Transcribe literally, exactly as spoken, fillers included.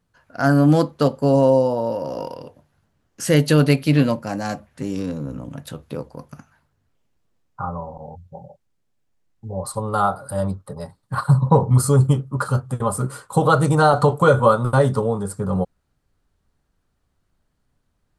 あの、もっとこう、成長できるのかなっていうのがちょっとよくわかんない。あの、もう、もうそんな悩みってね、あの無数に伺っています。効果的な特効薬はないと思うんですけども、